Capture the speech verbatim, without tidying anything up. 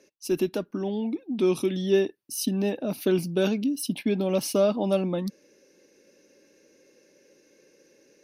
Cette étape longue de reliait Ciney à Felsberg, situé dans la Sarre en Allemagne.